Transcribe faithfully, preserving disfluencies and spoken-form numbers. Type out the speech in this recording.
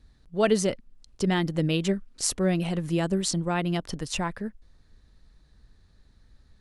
"What is it?" demanded the Major, spurring ahead of the others and riding up to the tracker.